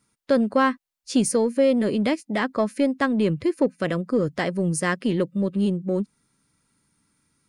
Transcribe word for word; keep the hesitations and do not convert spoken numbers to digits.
Tuần qua, chỉ số vê en Index đã có phiên tăng điểm thuyết phục và đóng cửa tại vùng giá kỷ lục một nghìn bốn trăm